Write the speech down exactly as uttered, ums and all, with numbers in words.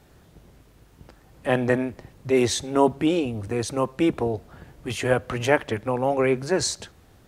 And then there is no being, there is no people which you have projected, no longer exist.